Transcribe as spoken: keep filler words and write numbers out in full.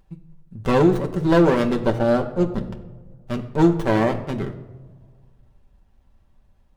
Those at the lower end of the hall opened, and Otar entered.